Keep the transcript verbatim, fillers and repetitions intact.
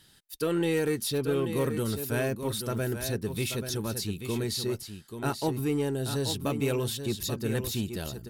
V Tonnieritze byl Gordon Fee postaven před vyšetřovací komisi a obviněn ze zbabělosti před nepřítelem.